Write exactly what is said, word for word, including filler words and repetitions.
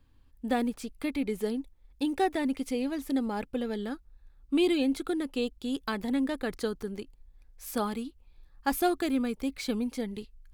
దాని చిక్కటి డిజైన్, ఇంకా దానికి చేయవలసిన మార్పుల వల్ల మీరు ఎంచుకున్న కేక్కి అదనంగా ఖర్చవుతుంది. సారీ, అసౌకర్యమైతే క్షమించండి.